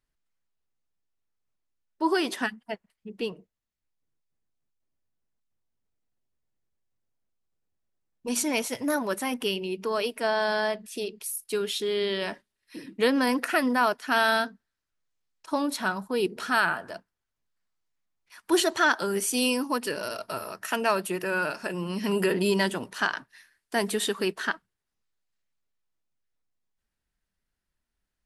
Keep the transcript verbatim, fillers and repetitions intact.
不会传染疾病。没事没事，那我再给你多一个 tips，就是人们看到它通常会怕的，不是怕恶心或者呃看到觉得很很给力那种怕，但就是会怕。